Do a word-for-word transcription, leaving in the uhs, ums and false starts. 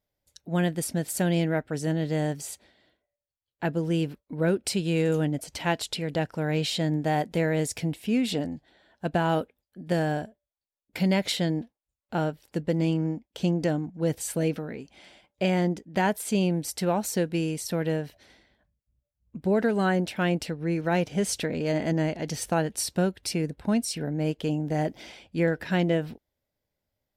one of the Smithsonian representatives, I believe, wrote to you, and it's attached to your declaration, that there is confusion about the connection of the Benin Kingdom with slavery. And that seems to also be sort of borderline trying to rewrite history. And I, I just thought it spoke to the points you were making, that you're kind of